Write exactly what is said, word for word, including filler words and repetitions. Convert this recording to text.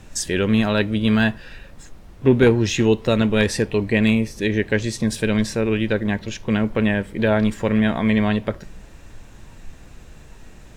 svědomí, ale jak vidíme v průběhu života, nebo jestli je to geny, že každý s tím svědomím se rodí tak nějak trošku neúplně v ideální formě a minimálně pak